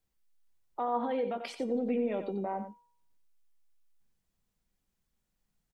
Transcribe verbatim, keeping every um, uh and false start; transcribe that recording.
Aa, hayır bak işte bunu bilmiyordum ben.